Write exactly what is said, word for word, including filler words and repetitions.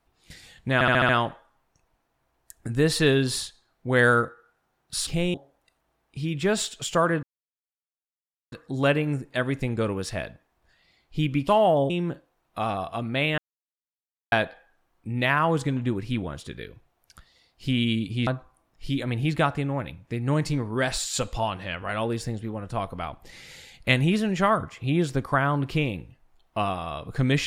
Now, now this is where he just started letting everything go to his head. He became uh, a man that now is going to do what he wants to do. He he he. I mean, he's got the anointing. The anointing rests upon him, right? All these things we want to talk about, and he's in charge. He is the crowned king, uh, commissioned